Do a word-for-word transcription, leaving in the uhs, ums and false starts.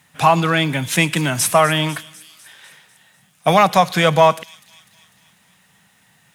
pondering and thinking and studying, I want to talk to you about